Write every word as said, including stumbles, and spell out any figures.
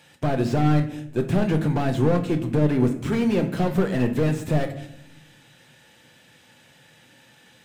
By design, the Tundra combines raw capability with premium comfort and advanced tech